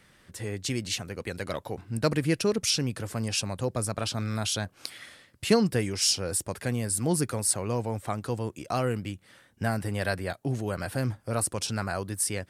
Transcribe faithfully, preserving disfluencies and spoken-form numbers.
dziewięćdziesiątego piątego roku. Dobry wieczór, przy mikrofonie Szymon Tołpa. Zapraszam na nasze piąte już spotkanie z muzyką soulową, funkową i R and B na antenie radia U W M F M. Rozpoczynamy audycję